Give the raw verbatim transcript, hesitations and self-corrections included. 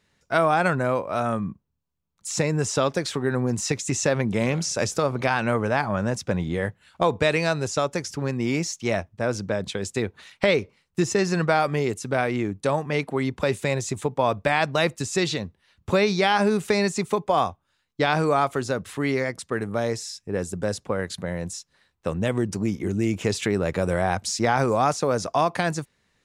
Oh, I don't know. Um, saying the Celtics were going to win sixty-seven games. I still haven't gotten over that one. That's been a year. Oh, betting on the Celtics to win the East? Yeah, that was a bad choice too. Hey, this isn't about me. It's about you. Don't make where you play fantasy football a bad life decision. Play Yahoo Fantasy Football. Yahoo offers up free expert advice. It has the best player experience. They'll never delete your league history like other apps. Yahoo also has all kinds of